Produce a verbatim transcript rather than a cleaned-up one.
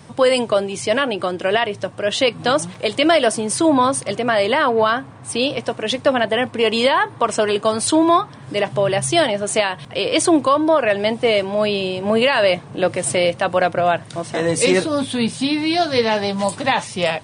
pueden condicionar ni controlar estos proyectos. El tema de los insumos, el tema del agua, ¿sí? Estos proyectos van a tener prioridad por sobre el consumo de las poblaciones. O sea, eh, es un combo realmente muy muy grave lo que se está por aprobar. O sea, es decir, es un suicidio de la democracia